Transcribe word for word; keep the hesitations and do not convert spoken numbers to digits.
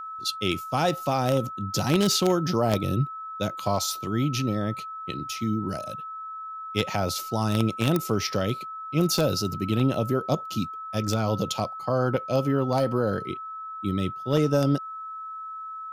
a five five dinosaur dragon that costs three generic and two red. It has flying and first strike, and says at the beginning of your upkeep, exile the top card of your library. You may play them